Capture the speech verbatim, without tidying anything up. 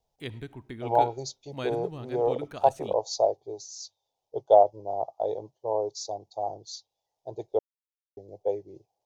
എന്റെ കുട്ടികൾക്ക് Among these people മരുന്ന് വാങ്ങാൻ were പോലും a couple കാശില്ല. of cyclists, a gardener I employed sometimes, and a girl having a baby.